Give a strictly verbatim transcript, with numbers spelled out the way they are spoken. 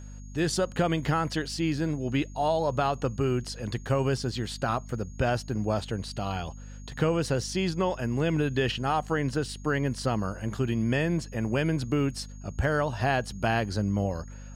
This upcoming concert season will be all about the boots, and Tecovas is your stop for the best in Western style. Tecovas has seasonal and limited edition offerings this spring and summer, including men's and women's boots, apparel, hats, bags, and more.